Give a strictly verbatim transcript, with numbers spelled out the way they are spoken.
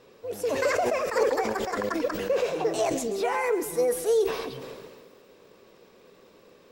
It's germs, sissy.